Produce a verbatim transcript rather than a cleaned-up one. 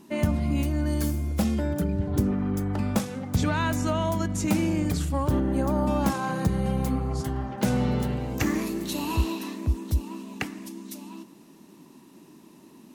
Dries all the tears from your eyes.